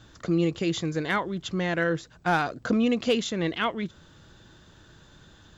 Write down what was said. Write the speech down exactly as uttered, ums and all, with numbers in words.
communications and outreach matters, uh, communication and outreach